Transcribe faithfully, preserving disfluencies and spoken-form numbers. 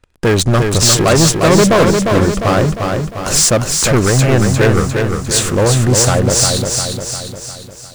There's not the slightest doubt about it, he replied. A subterranean river is flowing beside us.